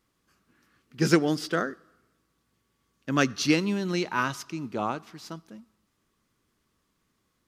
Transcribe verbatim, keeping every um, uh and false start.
Because it won't start? Am I genuinely asking God for something?